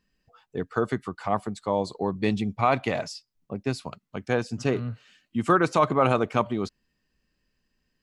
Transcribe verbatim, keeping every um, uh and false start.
They're perfect for conference calls or binging podcasts like this one, like Tyson Tate. Mm-hmm. You've heard us talk about how the company was